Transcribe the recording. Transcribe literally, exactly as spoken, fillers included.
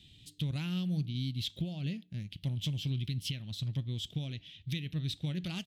sto ramo di, di scuole, eh, che poi non sono solo di pensiero, ma sono proprio scuole, vere e proprie scuole pratiche,